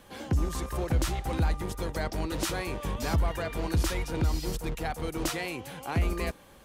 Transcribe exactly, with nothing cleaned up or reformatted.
Music for the people, I used to rap on the train. Now I rap on the stage and I'm used to capital gain. I ain't that